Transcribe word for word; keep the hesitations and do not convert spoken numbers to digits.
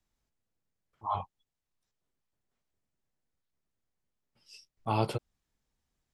아, 아, 저,